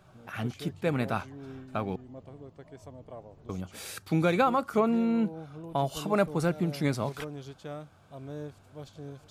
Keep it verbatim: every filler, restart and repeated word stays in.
않기 때문이다 라고. 분갈이가 아마 그런 어, 화분의 보살핌 중에서